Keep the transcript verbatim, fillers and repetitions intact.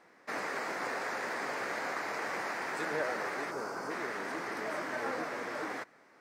Zip here.